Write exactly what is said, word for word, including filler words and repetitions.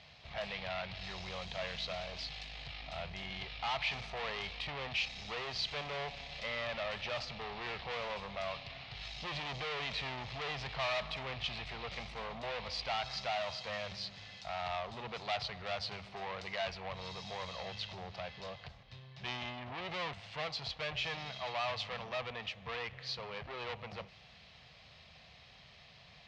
depending on your wheel and tire size. Uh, the option for a two inch raised spindle and our adjustable rear coilover mount gives you the ability to raise the car up two inches if you're looking for more of a stock style stance, uh, a little bit less aggressive for the guys that want a little bit more of an old school type look. The Revo front suspension allows for an eleven inch brake, so it really opens up